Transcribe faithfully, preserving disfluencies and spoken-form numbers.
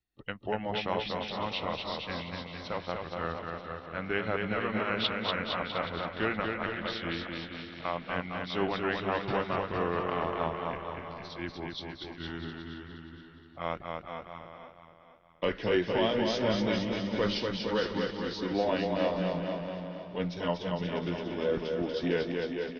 informal shops and pawn shops in South Africa, and they have never managed to find something that has good enough accuracy, um, and, and so wondering how PointMapper uh, is able to uh, uh, uh, okay, if I understand the question correctly, because the line um, went out on me a little there towards the end.